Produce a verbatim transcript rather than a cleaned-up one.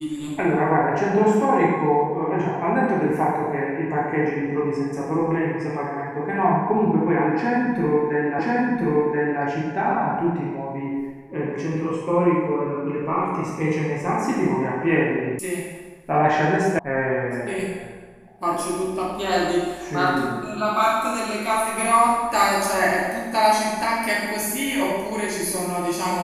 Allora, guarda, il centro storico, eh, cioè, al netto del fatto che i parcheggi li trovi senza problemi, sia pagamento che no, comunque poi al centro della, centro della città, a tutti i modi, eh, il centro storico e da quelle parti, specie nei Sassi, ti muovi a piedi. Sì. La lascia all'esterno. Eh... Sì, faccio tutto a piedi, sì. Ma tutta la parte delle case grotta, cioè è tutta la città che è così, oppure ci sono, diciamo,